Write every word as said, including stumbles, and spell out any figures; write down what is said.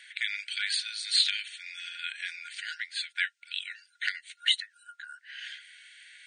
in places and stuff in the in the farming, so they're uh, kind of forced to work or